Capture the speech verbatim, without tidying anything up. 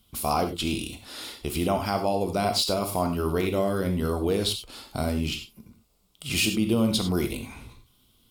five G. If you don't have all of that stuff on your radar and your WISP, uh, you, sh- you should be doing some reading.